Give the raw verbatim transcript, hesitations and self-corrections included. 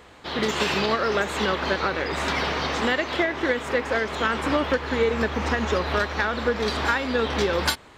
produces more or less milk than others. Genetic characteristics are responsible for creating the potential for a cow to produce high milk yields